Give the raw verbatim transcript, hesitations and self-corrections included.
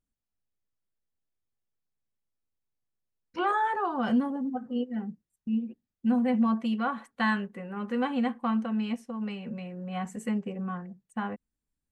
Claro, nos desmotiva, sí, nos desmotiva bastante. No te imaginas cuánto a mí eso me, me, me hace sentir mal, ¿sabes?